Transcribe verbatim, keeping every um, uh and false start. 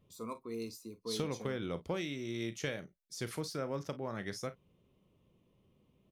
sono questi e poi Solo c'è quello. Poi, cioè, se fosse la volta buona che sta